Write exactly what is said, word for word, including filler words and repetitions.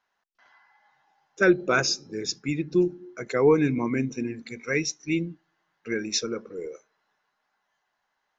Tal paz de espíritu acabó en el momento en que Raistlin realizó la prueba.